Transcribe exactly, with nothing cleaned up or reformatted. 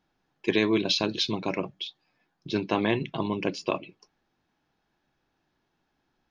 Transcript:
Tireu-hi la sal i els macarrons, juntament amb un raig d'oli.